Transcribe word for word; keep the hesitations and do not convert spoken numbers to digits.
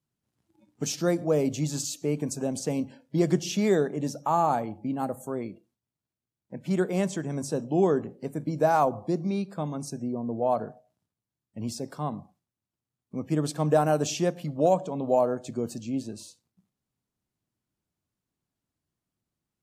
But straightway Jesus spake unto them, saying, Be of good cheer, it is I, be not afraid. And Peter answered him and said, Lord, if it be thou, bid me come unto thee on the water. And he said, Come. And when Peter was come down out of the ship, he walked on the water to go to Jesus.